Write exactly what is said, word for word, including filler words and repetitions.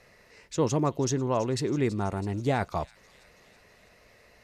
Se on sama kuin sinulla olisi ylimääräinen jääkaappi.